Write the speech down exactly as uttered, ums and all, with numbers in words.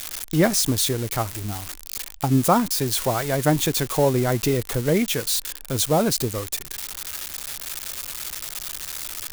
Yes, Monsieur le Cardinal, and that is why I venture to call the idea courageous as well as devoted.